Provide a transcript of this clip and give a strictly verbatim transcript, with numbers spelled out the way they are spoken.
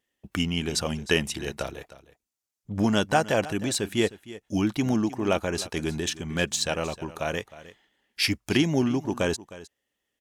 opiniile sau intențiile tale. Bunătatea ar trebui să fie ultimul lucru la care să te gândești când mergi seara la culcare și primul lucru care